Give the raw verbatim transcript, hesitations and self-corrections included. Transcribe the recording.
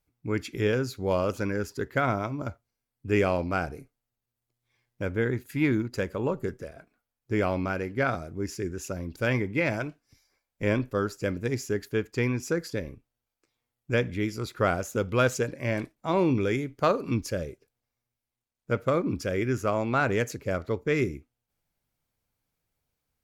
which is, was, and is to come, the Almighty. Now, very few take a look at that. The Almighty God. We see the same thing again in First Timothy six fifteen and sixteen. That Jesus Christ, the blessed and only potentate. The potentate is Almighty. That's a capital P.